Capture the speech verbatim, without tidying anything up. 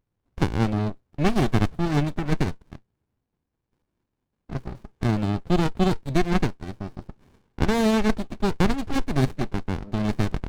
あの、メニューからこう読み取るだけだった。あの、これ、これ入れるだけだったね。そうそうそう。あれが結局、あれに変わってないって言ったらどういうことか。